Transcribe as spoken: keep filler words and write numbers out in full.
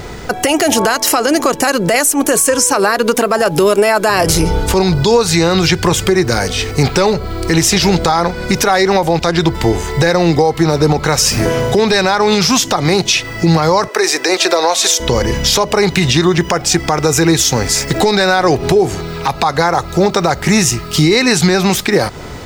Tem candidato falando em cortar o décimo terceiro salário do trabalhador, né, Haddad? Foram doze anos de prosperidade. Então, eles se juntaram e traíram a vontade do povo. Deram um golpe na democracia. Condenaram injustamente o maior presidente da nossa história, só para impedi-lo de participar das eleições. E condenaram o povo a pagar a conta da crise que eles mesmos criaram.